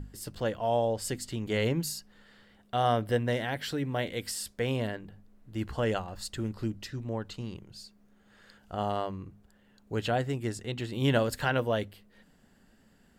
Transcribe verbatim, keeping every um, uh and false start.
to play all sixteen games, uh, then they actually might expand the playoffs to include two more teams, um, which I think is interesting. You know, it's kind of like